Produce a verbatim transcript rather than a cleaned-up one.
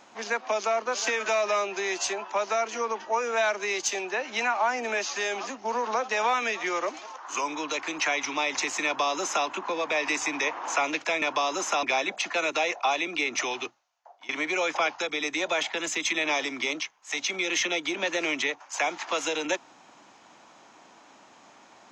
Bize pazarda sevdalandığı için, pazarcı olup oy verdiği için de yine aynı mesleğimizi gururla devam ediyorum. Zonguldak'ın Çaycuma ilçesine bağlı Saltukova beldesinde sandıktan bağlı sal galip çıkan aday Alim Genç oldu. yirmi bir oy farkla belediye başkanı seçilen Alim Genç, seçim yarışına girmeden önce semt pazarında